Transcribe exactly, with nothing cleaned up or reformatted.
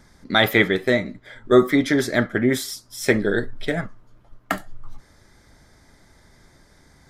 My Favorite Thing, wrote, features, and produced singer Kim.